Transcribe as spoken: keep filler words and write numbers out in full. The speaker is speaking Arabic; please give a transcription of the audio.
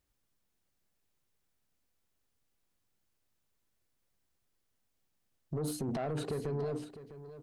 بص انت عارف كده كده إن انا في